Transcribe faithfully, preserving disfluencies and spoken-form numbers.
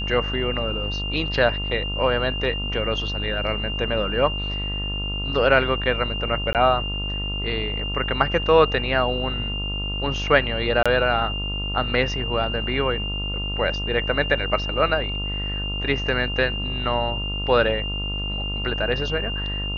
yo fui uno de los hinchas que obviamente lloró su salida, realmente me dolió. No, era algo que realmente no esperaba, eh, porque más que todo tenía un, un sueño y era ver a, a Messi jugando en vivo y pues directamente en el Barcelona, y tristemente no podré como completar ese sueño,